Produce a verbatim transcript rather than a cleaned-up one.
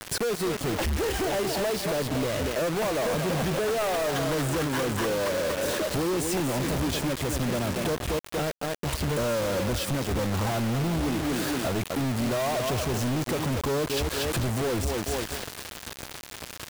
Squash it. عيش معيش مع بلال. فوالا هذه البداية مازال مازال. وياسين عطيك شفنا كاس من دانا. باش شفنا دابا النهار الاول avec Indila tu as choisi Mika comme coach The Voice